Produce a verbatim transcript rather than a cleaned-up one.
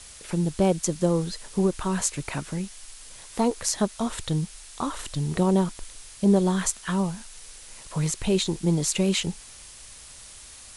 from the beds of those who were past recovery, thanks have often, often gone up in the last hour for his patient ministration.